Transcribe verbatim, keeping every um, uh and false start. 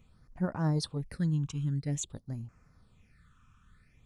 Her eyes were clinging to him desperately.